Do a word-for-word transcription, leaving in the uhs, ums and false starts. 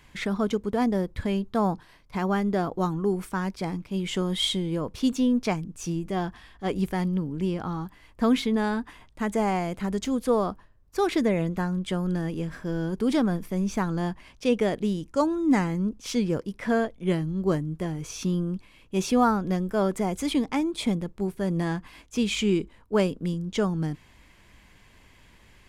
时候就不断的推动台湾的网络发展，可以说是有披荆斩棘的呃一番努力啊。同时呢，他在他的著作做事的人当中呢，也和读者们分享了这个理工男是有一颗人文的心，也希望能够在资讯安全的部分呢，继续为民众们